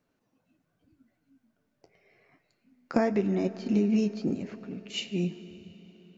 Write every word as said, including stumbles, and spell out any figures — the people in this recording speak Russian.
кабельное телевидение включи